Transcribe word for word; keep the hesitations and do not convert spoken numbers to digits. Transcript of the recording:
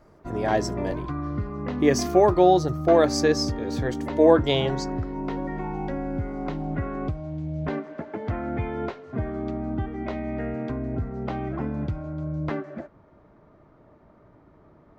in the eyes of many. He has four goals and four assists in his first four games.